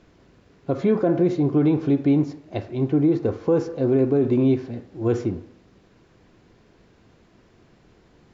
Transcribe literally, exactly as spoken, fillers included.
A few countries including Philippines have introduced the first available dengue vaccine.